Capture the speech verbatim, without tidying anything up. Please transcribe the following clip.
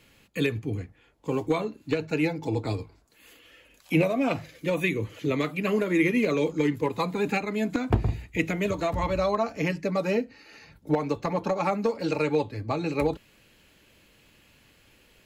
el empuje, con lo cual ya estarían colocados. Y nada más, ya os digo, la máquina es una virguería. Lo, lo importante de esta herramienta es también lo que vamos a ver ahora, es el tema de cuando estamos trabajando el rebote, ¿vale? El rebote.